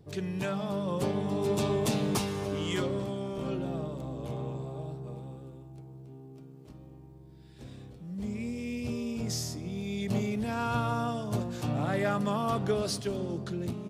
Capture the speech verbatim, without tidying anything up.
can know your love. Mi, see me now, I am August Oakley.